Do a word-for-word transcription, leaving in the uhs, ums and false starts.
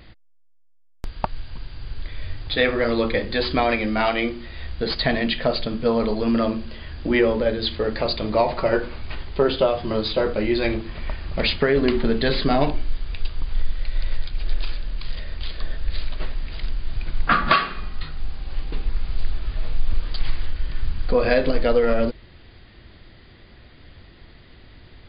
Today we're going to look at dismounting and mounting this ten inch custom billet aluminum wheel that is for a custom golf cart. First off, I'm going to start by using our spray lube for the dismount. Go ahead like other